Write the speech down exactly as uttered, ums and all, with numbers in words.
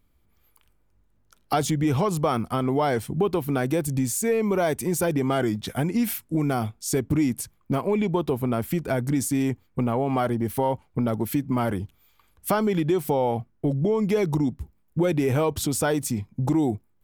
As you be husband and wife, both of una get the same right inside the marriage, and if una separate, na only both of una fit agree say una wan marry before una go fit marry. Family dey for ogbonge group where they help society grow